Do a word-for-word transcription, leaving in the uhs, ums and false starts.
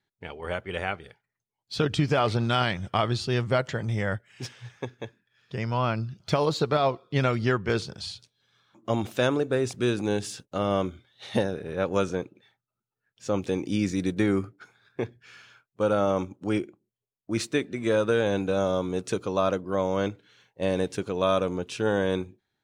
yeah, we're happy to have you. So two thousand nine, obviously a veteran here. Game on. Tell us about, you know, your business. Um, family-based business. Um, that wasn't something easy to do, but um, we we stick together, and um, it took a lot of growing, and it took a lot of maturing